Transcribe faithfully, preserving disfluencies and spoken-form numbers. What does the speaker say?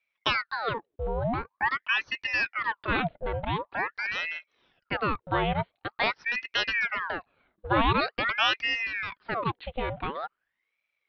മൂന്ന് പ്രകാശത്തിന് ട്രാൻസ്മെംബ്രെയിൻ പ്രോട്ടീനാണ്. ഇത് virus attachment തടയുന്നുണ്ട്. Viral ബാക്ടീരിയയിൽ നിന്ന് സംരക്ഷിക്കാൻ കഴിയും.